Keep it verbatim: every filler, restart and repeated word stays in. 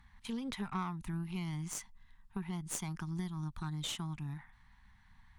She linked her arm through his. Her head sank a little upon his shoulder.